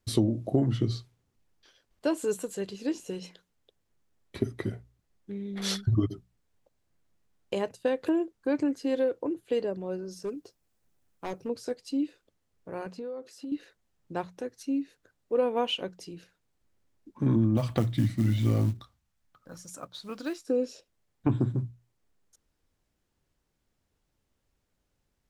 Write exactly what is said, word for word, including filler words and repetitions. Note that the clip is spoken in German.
So komisch ist. Das ist tatsächlich richtig. Okay, okay. Mm, Gut. Erdferkel, Gürteltiere und Fledermäuse sind atmungsaktiv, radioaktiv, nachtaktiv oder waschaktiv. Hm, nachtaktiv, würde ich sagen. Das ist absolut richtig.